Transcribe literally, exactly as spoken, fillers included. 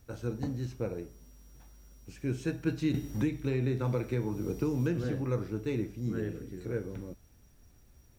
la sardine disparaît. Parce que cette petite, dès qu'elle est embarquée à bord du bateau, même ouais. si vous la rejetez, elle est finie, ouais, elle crève.